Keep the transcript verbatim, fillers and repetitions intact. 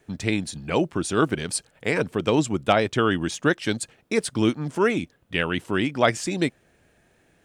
contains no preservatives, and for those with dietary restrictions, it's gluten-free, dairy-free, glycemic